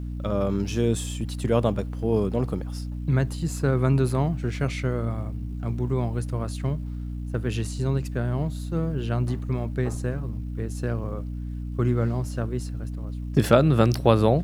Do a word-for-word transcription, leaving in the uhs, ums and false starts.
Euh, je suis titulaire d'un bac pro dans le commerce. Mathis, vingt-deux ans, je cherche euh, un boulot en restauration. Ça fait j'ai six ans d'expérience, j'ai un diplôme en P S R, donc P S R euh, polyvalent, service et restauration. Stéphane, vingt-trois ans,